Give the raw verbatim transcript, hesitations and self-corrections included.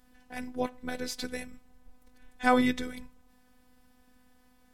and what matters to them. How are you doing?